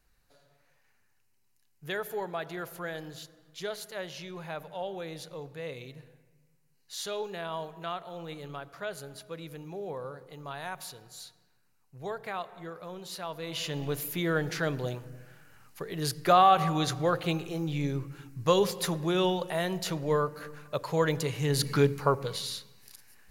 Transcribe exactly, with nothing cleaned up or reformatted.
Therefore, my dear friends, just as you have always obeyed, so now, not only in my presence, but even more in my absence, work out your own salvation with fear and trembling, for it is God who is working in you both to will and to work according to his good purpose.